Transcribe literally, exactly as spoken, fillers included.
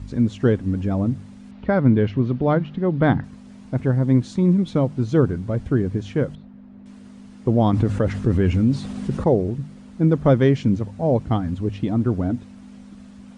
in the Strait of Magellan, Cavendish was obliged to go back after having seen himself deserted by three of his ships. The want of fresh provisions, the cold, and the privations of all kinds which he underwent,